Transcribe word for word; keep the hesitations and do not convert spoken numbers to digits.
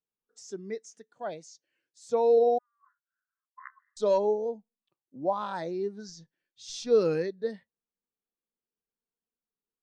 submits to Christ, so, so wives should